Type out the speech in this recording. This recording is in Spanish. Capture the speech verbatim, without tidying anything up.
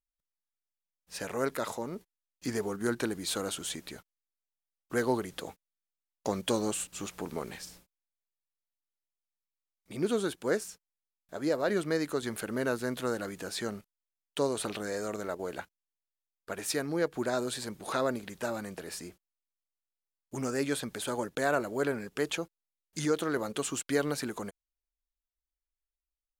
Cerró el cajón y devolvió el televisor a su sitio. Luego gritó, con todos sus pulmones. Minutos después, había varios médicos y enfermeras dentro de la habitación, todos alrededor de la abuela. Parecían muy apurados y se empujaban y gritaban entre sí. Uno de ellos empezó a golpear a la abuela en el pecho y otro levantó sus piernas y le conectó.